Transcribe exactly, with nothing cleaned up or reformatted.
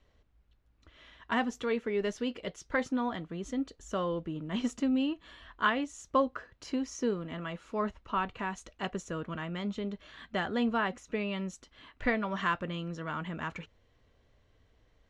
I have a story for you this week. It's personal and recent, so be nice to me. I spoke too soon in my fourth podcast episode when I mentioned that Lingva experienced paranormal happenings around him after